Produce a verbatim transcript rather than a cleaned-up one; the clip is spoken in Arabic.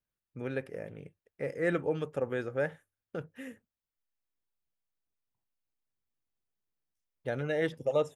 بيقول لك يعني اقلب ام الترابيزه، فاهم؟ يعني انا عشت خلاص